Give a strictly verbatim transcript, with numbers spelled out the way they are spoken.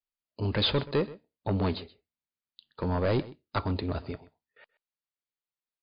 un resorte o muelle, como veis a continuación.